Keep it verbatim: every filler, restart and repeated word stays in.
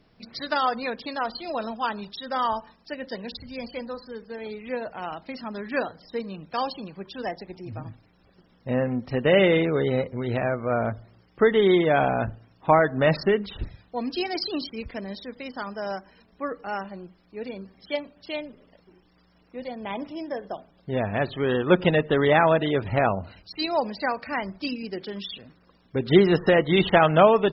你知道，你有听到新闻的话，你知道这个整个世界现在都是这热啊、呃，非常的热，所以你很高兴你会住在这个地方。And today we we have a pretty uh, hard message. 我们今天的信息可能是非常的不呃很有点先先有点难听的懂。Yeah, as we're looking at the reality of hell. 是因为我们是要看地狱的真实。But Jesus said, "You shall know the